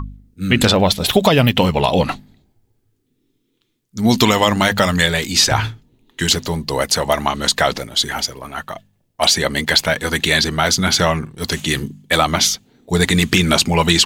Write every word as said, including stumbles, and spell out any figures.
Mm. Mitä sä vastaisit? Kuka Jani Toivola on? No, mulla tulee varmaan ekana mieleen isä. Kyllä se tuntuu, että se on varmaan myös käytännössä ihan sellainen aika asia, minkä sitä jotenkin ensimmäisenä se on jotenkin elämässä kuitenkin niin pinnas. Mulla on viisi